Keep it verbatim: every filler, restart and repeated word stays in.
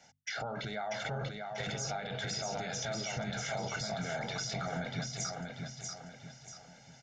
Shortly after, they decided to sell the establishment to focus on their artistic commitments.